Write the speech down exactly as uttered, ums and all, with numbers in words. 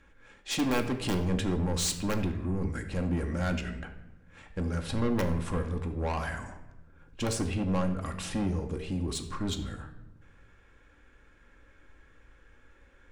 She led the king into a most splendid room that can be imagined, and left him alone for a little while, just that he might not feel that he was a prisoner.